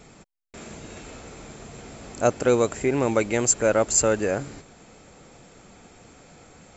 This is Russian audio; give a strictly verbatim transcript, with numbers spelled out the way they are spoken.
отрывок фильма богемская рапсодия